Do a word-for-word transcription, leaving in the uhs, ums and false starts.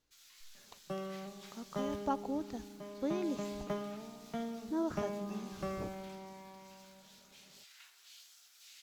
Какая погода, были на выходных.